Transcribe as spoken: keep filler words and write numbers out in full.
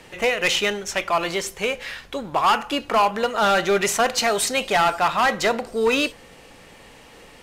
थे, Russian psychologist थे। तो बाद की प्रॉब्लम जो रिसर्च है उसने क्या कहा, जब कोई